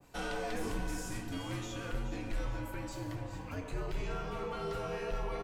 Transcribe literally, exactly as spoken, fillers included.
situation, think I'm facing. I can be a